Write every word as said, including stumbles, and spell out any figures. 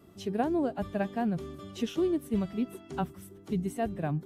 Чегранулы от тараканов, чешуйницы и мокриц, авкст, пятьдесят грамм.